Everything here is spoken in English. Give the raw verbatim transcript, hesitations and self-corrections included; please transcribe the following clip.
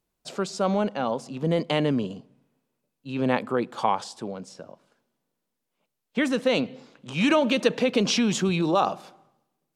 for someone else, even an enemy, even at great cost to oneself. Here's the thing. You don't get to pick and choose who you love.